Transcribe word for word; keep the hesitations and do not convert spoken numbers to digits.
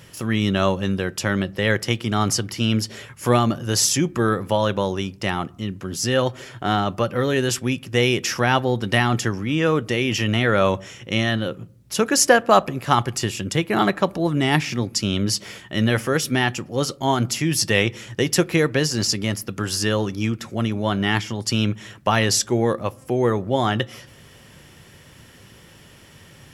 three and oh in their tournament. They are taking on some teams from the Super Volleyball League down in Brazil. Uh, but earlier this week, they traveled down to Rio de Janeiro and uh, took a step up in competition, taking on a couple of national teams. And their first match was on Tuesday. They took care of business against the Brazil U twenty-one national team by a score of four to one.